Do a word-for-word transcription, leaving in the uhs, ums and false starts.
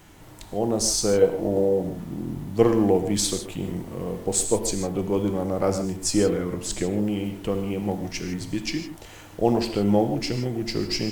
Ona se u vrlo visokim postocima dogodila na razini cijele Europske unije i to nije moguće izbjeći. Ono što je moguće, moguće učiniti